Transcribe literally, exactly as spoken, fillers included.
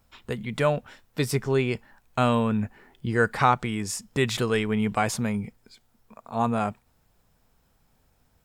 that you don't physically own your copies digitally when you buy something on the